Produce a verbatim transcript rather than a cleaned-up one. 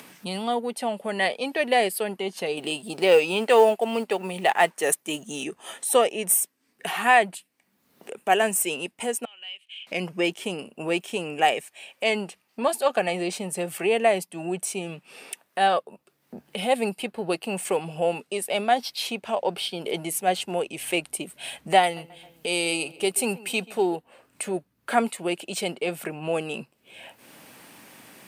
ngenxa yokuthi ngikhona into la isonto ejayelekileyo into wonke umuntu okumele adjuste kiyo. So it's hard balancing personal life and working working life. And most organizations have realized ukuthi uh having people working from home is a much cheaper option and is much more effective than uh, getting people to come to work each and every morning.